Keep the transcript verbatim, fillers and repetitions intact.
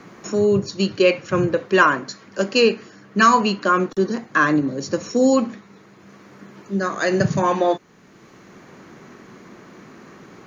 foods we get from the plant. Okay, now we come to the animals. The food now in the form of